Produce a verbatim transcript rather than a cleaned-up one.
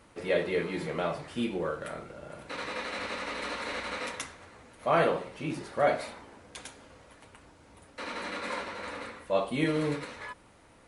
the idea of using a mouse and keyboard on. Uh... Finally, Jesus Christ. Fuck you.